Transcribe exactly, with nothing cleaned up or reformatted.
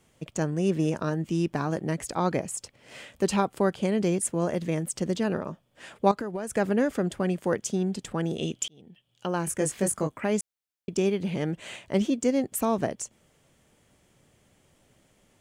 Mike Dunleavy on the ballot next August. The top four candidates will advance to the general. Walker was governor from twenty fourteen to twenty eighteen. Alaska's fiscal crisis predated him, and he didn't solve it.